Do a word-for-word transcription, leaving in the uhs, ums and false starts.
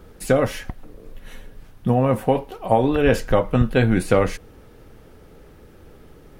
Husasj. Nå har vi fått all redskapen til husasj.